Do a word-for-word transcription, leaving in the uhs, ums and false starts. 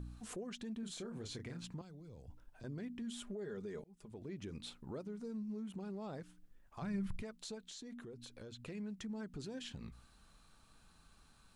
forced into service against my will, and made to swear the oath of allegiance rather than lose my life, I have kept such secrets as came into my possession.